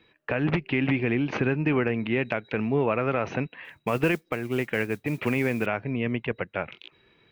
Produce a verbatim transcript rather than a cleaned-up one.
கல்விக் கேள்விகளில் சிறந்து விளங்கிய டாக்டர் மு. வரதராசன் மதுரைப் பல்கலைக்கழகத்தின் துணைவேந்தராக நியமிக்கப்பட்டார்.